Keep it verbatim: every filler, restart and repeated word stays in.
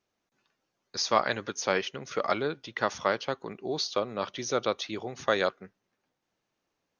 Es war eine Bezeichnung für alle, die Karfreitag und Ostern nach dieser Datierung feierten.